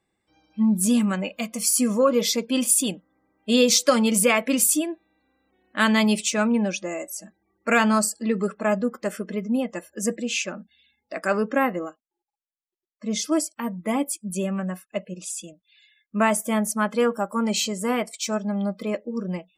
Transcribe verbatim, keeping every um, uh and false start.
Демоны, это всего лишь апельсин. Ей что, нельзя апельсин? Она ни в чем не нуждается. Пронос любых продуктов и предметов запрещен. Таковы правила. Пришлось отдать демонов апельсин. Бастиан смотрел, как он исчезает в черном нутре урны,